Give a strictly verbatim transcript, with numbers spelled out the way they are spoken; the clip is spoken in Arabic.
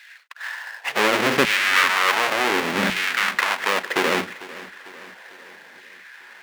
كتير أوي.